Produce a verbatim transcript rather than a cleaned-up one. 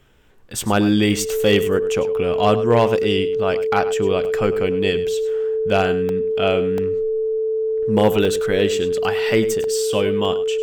It's my least favourite chocolate. I'd rather eat like actual like cocoa nibs than um, Marvelous Creations. I hate it so much.